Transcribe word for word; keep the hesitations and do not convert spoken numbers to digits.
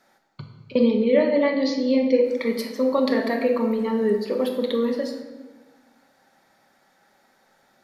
En enero del año siguiente rechazó un contraataque combinado de tropas portuguesas.